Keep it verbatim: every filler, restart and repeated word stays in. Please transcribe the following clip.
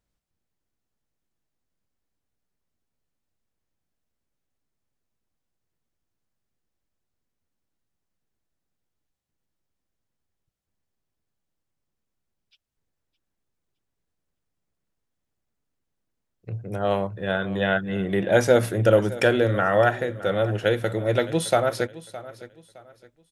اه يعني يعني للاسف انت لو بتتكلم مع واحد تمام وشايفك يقوم قايل لك بص على نفسك.